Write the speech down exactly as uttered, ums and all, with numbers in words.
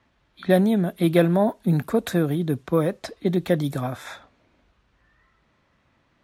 Il anime également une coterie de poètes et de calligraphes.